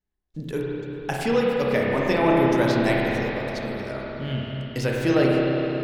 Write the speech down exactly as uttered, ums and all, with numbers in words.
I feel like okay, one thing I want to address negatively about this movie, though, mm. is I feel like